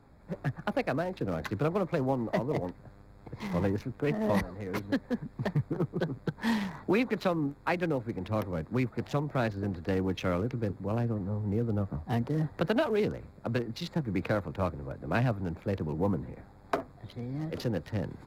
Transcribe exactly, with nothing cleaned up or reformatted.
I think I mentioned her, actually, but I'm going to play one other one. It's funny. It's great fun in here, isn't it? We've got some, I don't know if we can talk about it. We've got some prizes in today which are a little bit, well, I don't know, near the knuckle. Aren't they? But they're not really. But you just have to be careful talking about them. I have an inflatable woman here. I see that. It's in a tin.